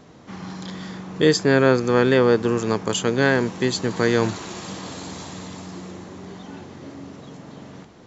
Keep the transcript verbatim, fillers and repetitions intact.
песня раз два левой дружно пошагаем песню поем